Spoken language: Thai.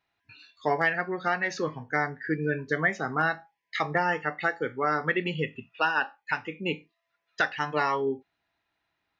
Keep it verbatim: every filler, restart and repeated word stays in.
ขออภัยนะครับคุณลูกค้าในส่วนของการคืนเงินจะไม่สามารถทำได้ครับถ้าเกิดว่าไม่ได้มีเหตุผิดพลาดทางเทคนิคจากทางเรา